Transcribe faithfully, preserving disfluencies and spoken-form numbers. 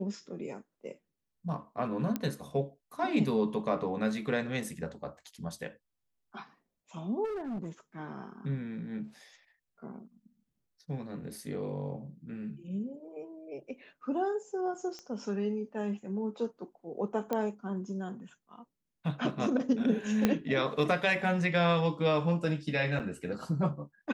オーストリアって。まあ、あの、なんていうんですか、北海道とかと同じくらいの面積だとかって聞きましたよ。あ、そうなんですか。うんうん。かそうなんですよ。うん。えーえ、フランスはそしたらそれに対してもうちょっとこうお高い感じなんですか？勝手なイメージ。いや、お高い感じが僕は本当に嫌いなんですけど、